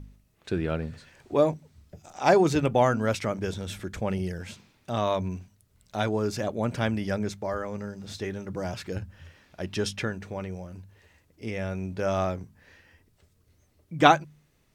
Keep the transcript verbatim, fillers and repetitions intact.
to the audience? Well, I was in the bar and restaurant business for twenty years. Um, I was at one time the youngest bar owner in the state of Nebraska. I just turned twenty-one, and uh, got